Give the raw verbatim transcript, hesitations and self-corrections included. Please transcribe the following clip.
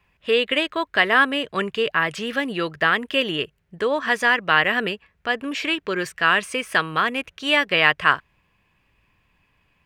हेगड़े को कला में उनके आजीवन योगदान के लिए दो हजार बारह में पद्मश्री पुरस्कार से सम्मानित किया गया था।